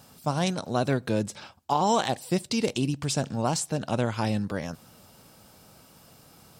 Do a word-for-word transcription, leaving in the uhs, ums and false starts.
fine leather goods, all at fifty to eighty percent less than other high-end brands.